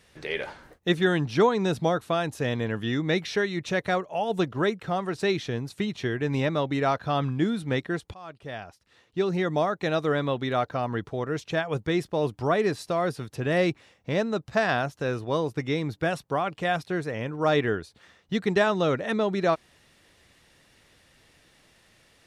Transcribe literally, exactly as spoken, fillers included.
data. If you're enjoying this Mark Feinsand interview, make sure you check out all the great conversations featured in the M L B dot com Newsmakers podcast. You'll hear Mark and other M L B dot com reporters chat with baseball's brightest stars of today and the past, as well as the game's best broadcasters and writers. You can download M L B dot com